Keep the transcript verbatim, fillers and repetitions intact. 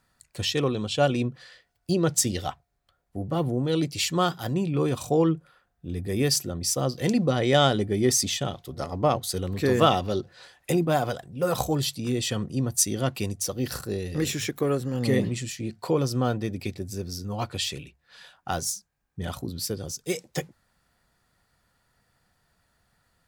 קשה לו למשל עם אמא צעירה. הוא בא והוא אומר לי, תשמע, אני לא יכול לגייס למשרה הזאת, אין לי בעיה לגייס אישה, תודה רבה, עושה לנו כן. טובה, אבל אין לי בעיה, אבל אני לא יכול שתהיה שם אמא צעירה, כי אני צריך... מישהו שכל הזמן... כן, מישהו שכל הזמן דדיקט את זה, וזה נורא קשה לי. אז, מאה אחוז בסדר, אז... אה, ת...